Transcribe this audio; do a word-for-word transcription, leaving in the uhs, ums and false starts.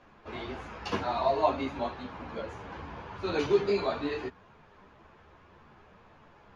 these, uh, a lot of these multi-cookers. So the good thing about this is